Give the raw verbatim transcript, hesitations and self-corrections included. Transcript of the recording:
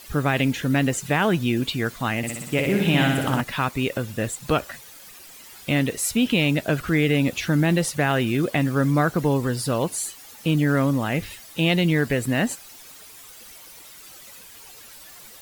providing tremendous value to your clients, get your hands on a copy of this book. And speaking of creating tremendous value and remarkable results in your own life and in your business,